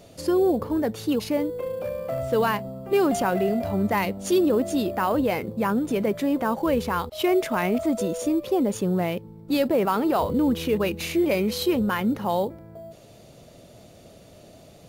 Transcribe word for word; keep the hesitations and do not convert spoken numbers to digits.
孙悟空的替身。此外，六小龄童在《西游记》导演杨洁的追悼会上宣传自己新片的行为，也被网友怒斥为吃人血馒头。